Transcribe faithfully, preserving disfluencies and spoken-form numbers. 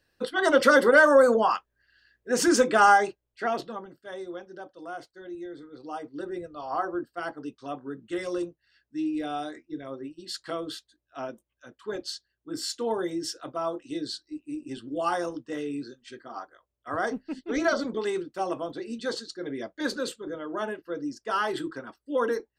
We're going to charge whatever we want. This is a guy, Charles Norman Fay, who ended up the last thirty years of his life living in the Harvard Faculty Club, regaling the, uh, you know, the East Coast uh, uh, twits with stories about his his wild days in Chicago. All right? So he doesn't believe in telephone, so he just, it's going to be a business. We're going to run it for these guys who can afford it.